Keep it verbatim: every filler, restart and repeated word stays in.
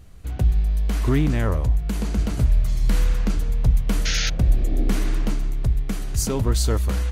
Green arrow. Silver surfer.